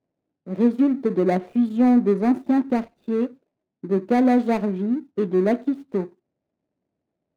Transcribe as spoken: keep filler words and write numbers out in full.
résulte de la fusion des anciens quartiers de Calajarvi et de Laquisto.